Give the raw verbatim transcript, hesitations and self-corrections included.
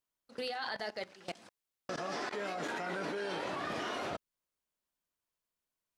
शुक्रिया अदा करती है। आपके आस्थाने पे